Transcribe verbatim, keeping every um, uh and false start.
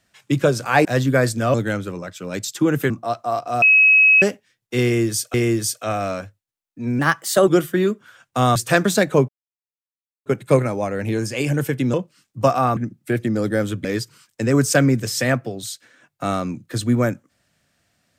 because I, as you guys know, milligrams of electrolytes, two hundred fifty uh, uh, uh, is is uh not so good for you. Um, it's ten percent co coconut water in here. There's eight hundred fifty mil, but um, fifty milligrams of base, and they would send me the samples um because we went